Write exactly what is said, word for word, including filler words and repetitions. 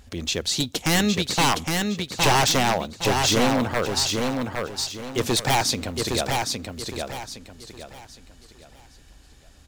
championships. He can become, he can become Josh Allen, Josh Jalen Hurts, Jalen Hurts, if his passing comes together. If his passing comes together.